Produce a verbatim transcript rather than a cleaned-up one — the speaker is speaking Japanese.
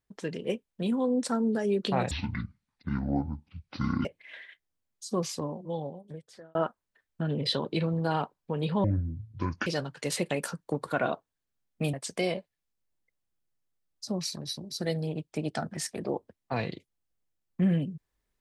祭り、え、日本三大雪はい。祭りって言われてて、そうそう、もうめっちゃ、なんでしょう、いろんな、もう日本だけじゃなくて世界各国からみんなやつで、そうそうそう、それに行ってきたんですけど、はい。うん。